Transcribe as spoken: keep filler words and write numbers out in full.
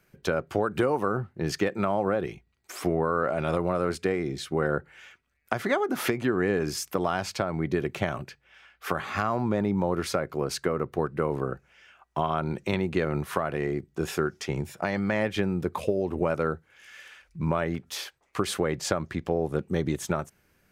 Uh, Port Dover is getting all ready for another one of those days where I forget what the figure is the last time we did a count for how many motorcyclists go to Port Dover on any given Friday the thirteenth. I imagine the cold weather might persuade some people that maybe it's not